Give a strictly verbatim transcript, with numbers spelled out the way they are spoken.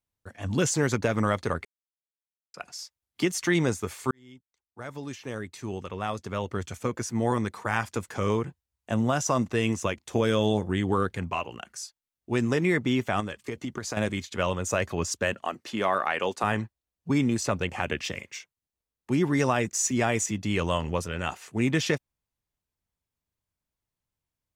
and listeners of Dev Interrupted are success. Gitstream is the free, revolutionary tool that allows developers to focus more on the craft of code and less on things like toil, rework, and bottlenecks. When LinearB found that fifty percent of each development cycle was spent on P R idle time, we knew something had to change. We realized C I C D alone wasn't enough. We need to shift